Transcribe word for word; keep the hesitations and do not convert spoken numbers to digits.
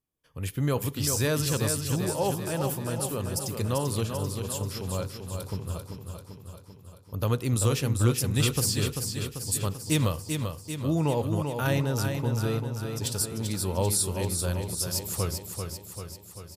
Und ich bin mir auch wirklich mir auch sehr sicher, dass du sicher, auch einer von meinen Zuhörern bist, die genau solche genau Situationen schon mal Kunden hatten. Und damit eben solch ein Blödsinn nicht passiert, muss man immer, immer, ohne auch nur eine Sekunde sich das irgendwie so rauszureden, seinen Prozess folgen.